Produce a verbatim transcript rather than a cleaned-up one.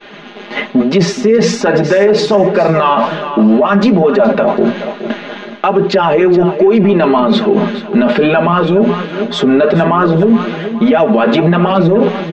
जिससे सजदे सौ करना वाजिब हो जाता हो। अब चाहे वो कोई भी नमाज हो, नफिल नमाज हो, सुन्नत नमाज हो या वाजिब नमाज हो,